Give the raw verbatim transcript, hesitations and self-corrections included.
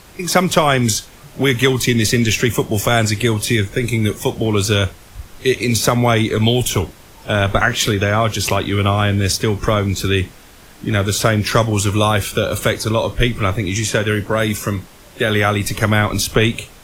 I think sometimes we're guilty in this industry, football fans are guilty of thinking that footballers are in some way immortal, uh, but actually they are just like you and I, and they're still prone to the, you know, the same troubles of life that affect a lot of people. And I think, as you said, very brave from Dele Alli to come out and speak.